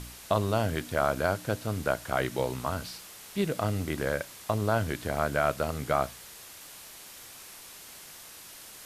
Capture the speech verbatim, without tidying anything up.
Allahü Teala katında kaybolmaz. Bir an bile Allahü Teala'dan gaf